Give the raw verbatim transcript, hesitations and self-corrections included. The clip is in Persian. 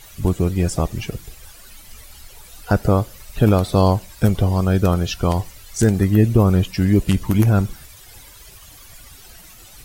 بزرگی حساب می شد. حتی کلاس‌ها، امتحانات دانشگاه، زندگی دانشجویی و بیپولی هم